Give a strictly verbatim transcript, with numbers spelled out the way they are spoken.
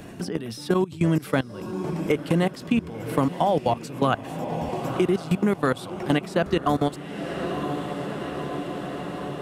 It is so human-friendly. It connects people from all walks of life. It is universal and accepted almost